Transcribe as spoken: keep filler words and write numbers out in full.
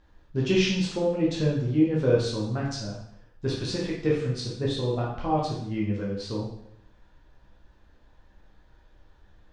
Logicians formerly termed the universal matter, the specific difference of this or that part of the universal,